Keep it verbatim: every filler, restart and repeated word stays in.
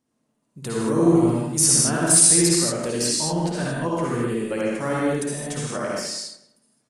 The Rover is a manned spacecraft that is owned and operated by a private enterprise.